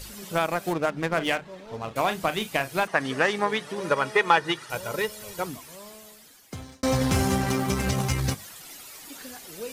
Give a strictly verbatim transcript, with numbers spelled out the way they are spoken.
s'ha recordat més aviat com el que va impedir que Zlatan Ibrahimovic, un davanter màgic, aterrés al Camp Nou.